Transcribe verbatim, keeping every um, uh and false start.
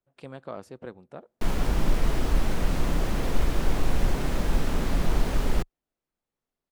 ¿Qué me acabas de preguntar?